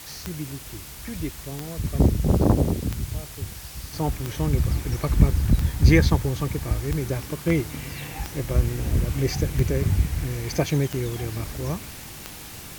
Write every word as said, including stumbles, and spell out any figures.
flexibilité. Tout dépend cent pour cent, ne pas capable dire cent pour cent que pas vrai, mais d'après les stations météo de Bakoua,